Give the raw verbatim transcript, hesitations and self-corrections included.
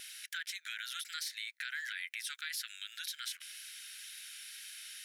ताची गरजूच नासली कारण लायटीचो कांय संबंदच नासलो.